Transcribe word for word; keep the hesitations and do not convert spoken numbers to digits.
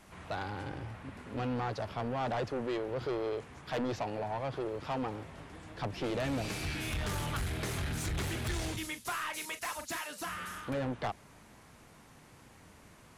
แต่มันมาจากคำว่า Drive to Wheel ก็คือใครมีสองล้อก็คือเข้ามาขับขี่ได้หมดไม่จำกัด